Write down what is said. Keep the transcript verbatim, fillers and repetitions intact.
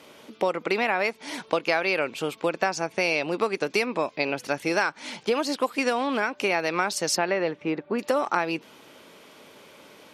por primera vez porque abrieron sus puertas hace muy poquito tiempo en nuestra ciudad. Y hemos escogido una que además se sale del circuito habitual